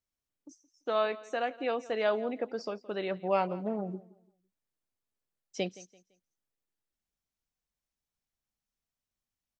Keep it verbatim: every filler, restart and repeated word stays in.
Só que será que eu seria a única pessoa que poderia voar no mundo? Sim.